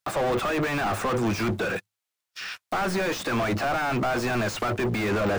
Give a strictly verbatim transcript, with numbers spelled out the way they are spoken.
تفاوت‌هایی بین افراد وجود داره. بعضیا اجتماعی ترن، بعضیا نسبت به بی‌عدالتی